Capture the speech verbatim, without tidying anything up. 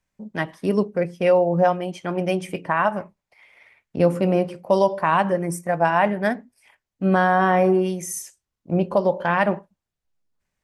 naquilo, porque eu realmente não me identificava, e eu fui meio que colocada nesse trabalho, né? Mas me colocaram